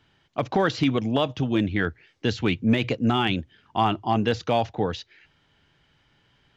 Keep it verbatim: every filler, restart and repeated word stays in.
Of course, he would love to win here this week, make it nine on, on this golf course.